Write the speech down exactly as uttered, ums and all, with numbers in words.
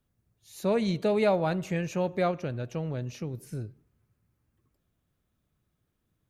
所以都要完全说标准的中文数字。